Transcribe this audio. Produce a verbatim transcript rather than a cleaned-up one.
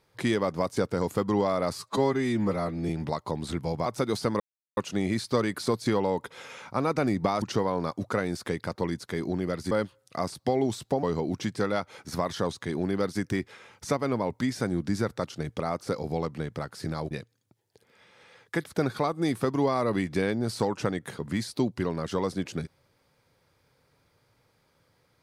Kyjeva dvadsiateho februára skorým ranným vlakom z Lvova. dvadsaťosemročný historik, sociológ a nadaný báčoval na Ukrajinskej katolíckej univerzite a spolu s pomocou učiteľa z Varšavskej univerzity sa venoval písaniu dizertačnej práce o volebnej praxi na Ukrajine. Keď v ten chladný februárový deň Solčanik vystúpil na železničnej